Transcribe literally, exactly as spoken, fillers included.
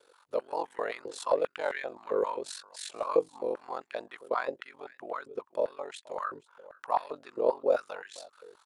The Wolverine's solitary and morose, slow of movement and defiant even toward the polar storm, prowled in all weathers,